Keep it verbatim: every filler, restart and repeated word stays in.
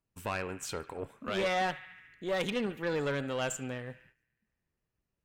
violent circle, right? Yeah. Yeah, he didn't really learn the lesson there.